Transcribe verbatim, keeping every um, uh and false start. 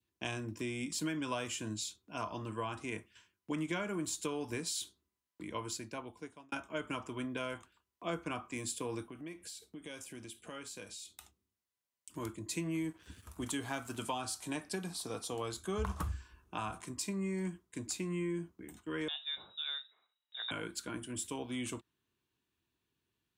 and the some emulations uh, on the right here. When you go to install this, we obviously double click on that, open up the window, open up the Install Liquid Mix. We go through this process. When we continue, we do have the device connected, so that's always good. Uh, continue, continue, we agree. So it's going to install the usual